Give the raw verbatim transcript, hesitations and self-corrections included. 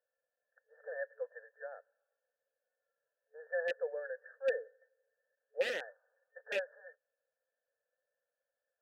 He's going to have to go get a job. He's going to have to learn a trade. Why? Because he's